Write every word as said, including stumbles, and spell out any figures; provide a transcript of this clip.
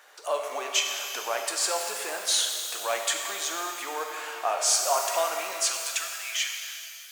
of which the right to self-defense, the right to preserve your uh, autonomy and self-determination,